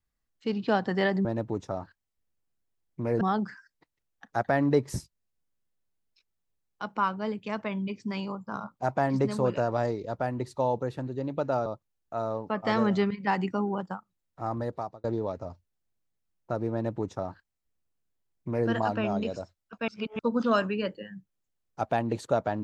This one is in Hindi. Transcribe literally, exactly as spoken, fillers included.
फिर क्या होता है तेरा मैंने पूछा। मेरे दिमाग? अपेंडिक्स। अब पागल है क्या? अपेंडिक्स नहीं होता। किसने अपेंडिक्स बोला? होता है भाई, अपेंडिक्स का ऑपरेशन तुझे नहीं पता? अ, पता है अगर मुझे, मेरी दादी का हुआ था। हाँ मेरे पापा का भी हुआ था, तभी मैंने पूछा, मेरे पर दिमाग में आ गया था। अपेंडिक्स, अपेंडिक्स को कुछ और भी कहते हैं। अपेंडिक्स को अपेंडिक्स